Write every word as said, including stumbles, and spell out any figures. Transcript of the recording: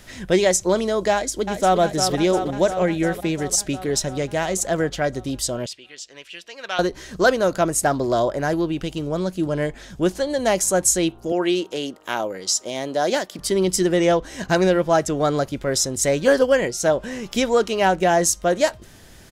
But you guys, let me know guys what you thought about this video. What are your favorite speakers? Have you guys ever tried the Deep Sonar speakers? And if you're thinking about it, let me know in the comments down below, and I will be picking one lucky winner within the next, let's say, forty-eight hours. And uh, yeah, keep tuning into the video. I'm gonna reply to one lucky person, say you're the winner. So keep looking out guys. But yeah,